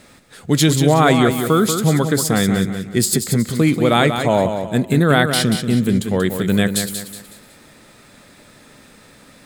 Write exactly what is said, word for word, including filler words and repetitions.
Which is why your first homework assignment is to complete what I call an interaction inventory for the next